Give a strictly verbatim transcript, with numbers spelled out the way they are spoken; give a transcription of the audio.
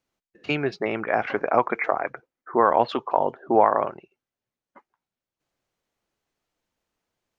The team is named after the Auca tribe, who are also called Huaorani.